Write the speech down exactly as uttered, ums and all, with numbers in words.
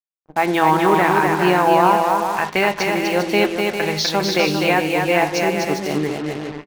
Baina onura handiagoa ateratzen diote presondegia kudeatzen dutenen.